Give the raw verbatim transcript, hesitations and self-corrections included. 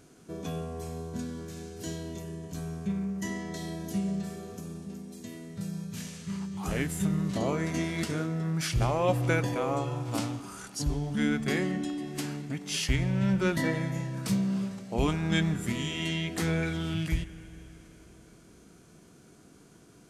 Elfenbeugem Schlaf der Dach, zugedeckt mit Schindelech und in Wiegel